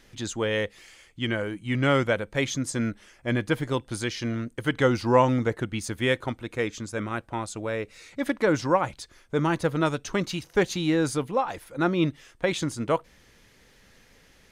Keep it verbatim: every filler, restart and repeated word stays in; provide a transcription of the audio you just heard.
which is where, you know, you know that a patient's in, in a difficult position. If it goes wrong, there could be severe complications. They might pass away. If it goes right, they might have another twenty, thirty years of life. And I mean, patients and doctors